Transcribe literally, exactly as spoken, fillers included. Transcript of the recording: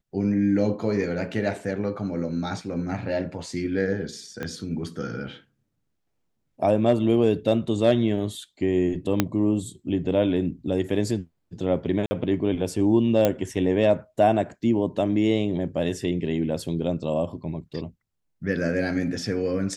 un loco y de verdad quiere hacerlo como lo más, lo más real posible, es, es un gusto de ver. Además, luego de tantos años que Tom Cruise, literal, en, la diferencia entre la primera película y la segunda, que se le vea tan activo, tan bien, me parece increíble. Hace un gran trabajo como actor. Verdaderamente, ese huevón